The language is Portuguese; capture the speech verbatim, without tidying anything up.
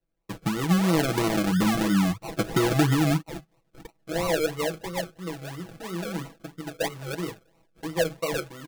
Não era da, da Marinha. A pessoa morreu, né? Não, o exército já se levou isso aí, porque ele tá em Maria. O exército fala bem.